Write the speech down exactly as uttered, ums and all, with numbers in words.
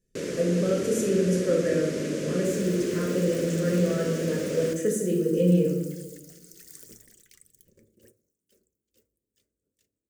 I'd love to see you in this program. I want to see you tapping in and turning on that electricity within you.